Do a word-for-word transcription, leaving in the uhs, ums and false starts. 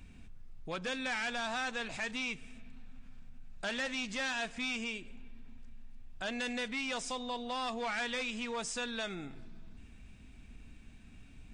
ودل على هذا الحديث الذي جاء فيه أن النبي صلى الله عليه وسلم